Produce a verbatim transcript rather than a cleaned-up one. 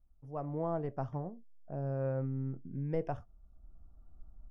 voit moins les parents, euh, mais par